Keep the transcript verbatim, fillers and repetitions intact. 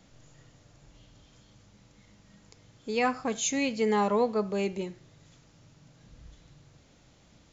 я хочу единорога беби